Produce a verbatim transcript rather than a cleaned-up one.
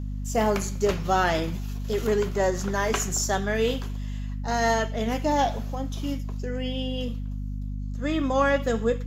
Sounds divine. It really does. Nice and summery. Uh, and I got one, two, three, three more of the whipped